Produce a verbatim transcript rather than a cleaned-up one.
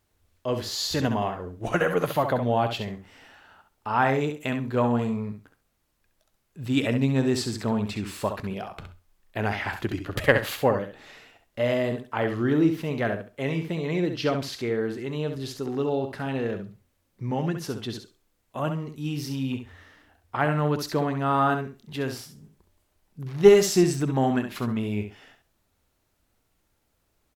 of cinema or whatever the fuck I'm watching, I am going, the ending of this is going to fuck me up, and I have to be prepared for it. And I really think out of anything, any of the jump scares, any of just the little kind of moments of just uneasy, I don't know what's going on, just this is the moment for me